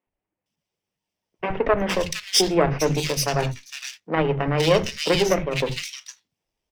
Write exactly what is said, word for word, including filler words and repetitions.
Afrikan oso zurian sentitzen zara, nahi eta nahi ez, pribilegiatu.